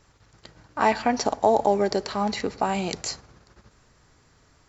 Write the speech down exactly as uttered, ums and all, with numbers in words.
I hunted all over the town to find it.